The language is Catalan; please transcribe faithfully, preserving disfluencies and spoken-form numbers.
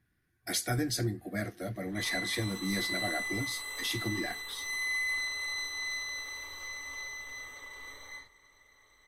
Està densament coberta per una xarxa de vies navegables, així com llacs.